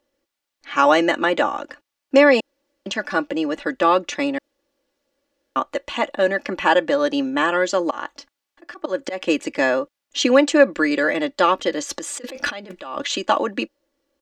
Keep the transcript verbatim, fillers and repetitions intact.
How I Met My Dog. Mary and her company with her dog trainer out that pet owner compatibility matters a lot. A couple of decades ago, she went to a breeder and adopted a specific kind of dog she thought would be